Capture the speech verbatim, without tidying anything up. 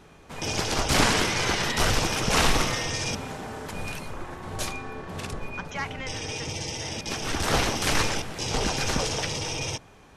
I'm jacking into the system.